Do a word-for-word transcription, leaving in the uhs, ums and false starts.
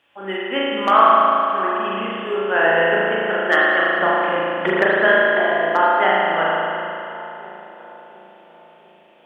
On a huit membres qui ont été élus sur euh, le comité de coordination, donc euh, deux personnes euh, basées à Limoilou.